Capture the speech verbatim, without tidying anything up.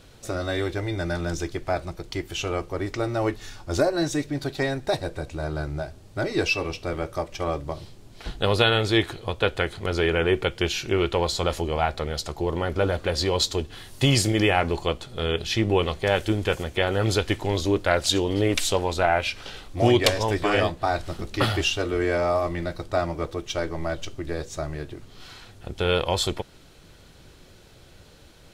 Azt lenne jó, hogyha minden ellenzéki pártnak a képviselő akkor itt lenne, hogy az ellenzék minthogyha ilyen tehetetlen lenne. Nem így a Soros tervvel kapcsolatban? Nem, az ellenzék a tettek mezeire lépett, és jövő tavasszal le fogja váltani ezt a kormányt, leleplezi azt, hogy tíz milliárdokat síbolnak el, tüntetnek el, nemzeti konzultáció, népszavazás, mondja ezt kampány. Egy olyan pártnak a képviselője, aminek a támogatottsága már csak ugye egy számjegyű. Hát az, hogy